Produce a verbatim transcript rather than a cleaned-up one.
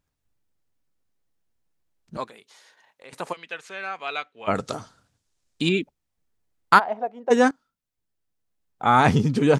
Ok. Esta fue mi tercera, va la cuarta. Y. Ah, ¿es la quinta ya? Ay, yo ya.